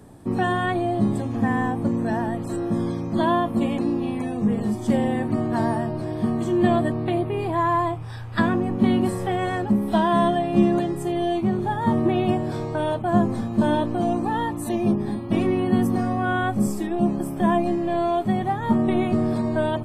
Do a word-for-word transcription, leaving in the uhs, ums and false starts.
Crying don't have a price. Loving you is cherry pie. Did you know that, baby, I, I'm your biggest fan. I'll follow you until you love me. Papa, paparazzi, baby, there's no other superstar. You know that I'll be